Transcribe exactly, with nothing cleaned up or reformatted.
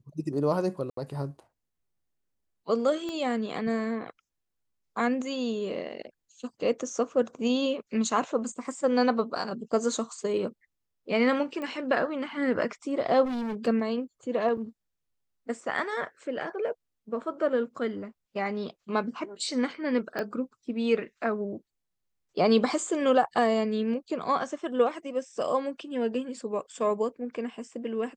انت تبقي لوحدك ولا معاكي حد؟ والله يعني انا عندي آه، في حكاية السفر دي مش عارفة، بس حاسة ان انا ببقى بكذا شخصية. يعني انا ممكن احب قوي ان احنا نبقى كتير قوي متجمعين كتير قوي، بس انا في الاغلب بفضل القلة. يعني ما بحبش ان احنا نبقى جروب كبير، او يعني بحس انه لا، يعني ممكن اه اسافر لوحدي، بس اه ممكن يواجهني صعوبات، ممكن احس بالوحدة